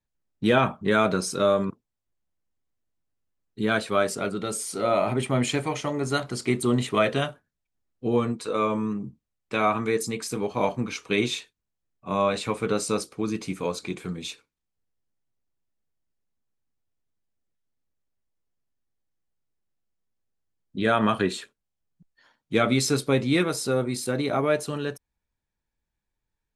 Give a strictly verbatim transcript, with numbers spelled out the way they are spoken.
Ja, ja, das, ähm, ja, ich weiß. Also das äh, habe ich meinem Chef auch schon gesagt, das geht so nicht weiter. Und ähm, da haben wir jetzt nächste Woche auch ein Gespräch. Äh, ich hoffe, dass das positiv ausgeht für mich. Ja, mache ich. Ja, wie ist das bei dir? Was, äh, wie ist da die Arbeit so in letzter?